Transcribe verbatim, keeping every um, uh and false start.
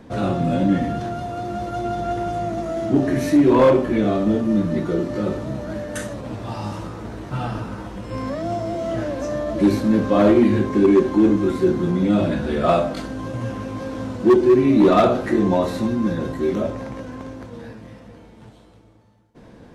मैंने वो किसी और के आंगन में निकलता जिसने पाई है तेरे कुर्ब से दुनिया है हयात, वो तेरी याद के मौसम में अकेला